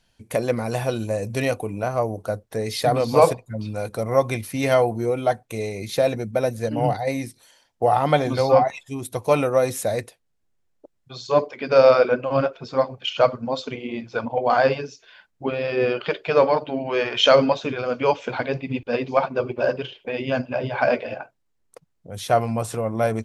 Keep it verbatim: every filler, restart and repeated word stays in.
اتكلم عليها الدنيا كلها، وكانت الشعب المصري بالظبط. كان كان راجل فيها، وبيقول لك شقلب البلد زي ما هو مم. عايز، وعمل اللي هو بالظبط. عايزه، واستقال الرئيس ساعتها. بالظبط كده، لأن هو نفذ رغبة الشعب المصري زي ما هو عايز. وغير كده برضو الشعب المصري لما بيقف في الحاجات دي بيبقى ايد واحدة، وبيبقى قادر يعمل أي حاجة يعني. الشعب المصري والله